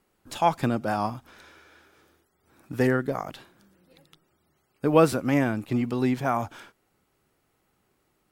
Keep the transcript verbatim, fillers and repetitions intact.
talking about their God. It wasn't, man, can you believe how